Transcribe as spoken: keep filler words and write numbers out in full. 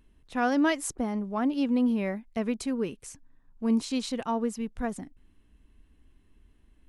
Charlie might spend one evening here every two weeks, when she should always be present.